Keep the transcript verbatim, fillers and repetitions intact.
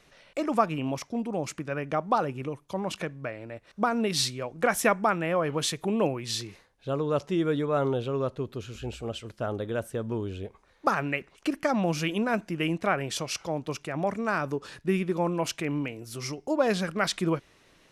E lo faghimmos con un ospite del Gabbale che lo conosce bene, Bannesio. Grazie a Banne oggi può essere con noi. Saluto a te Giovanni, saluto a tutti su Sinsuna Soltanto, grazie a voi. Banne, cercamos innanti di entrare in sos contos che ha mornato di riconoscere in mezzo, o per essere nascido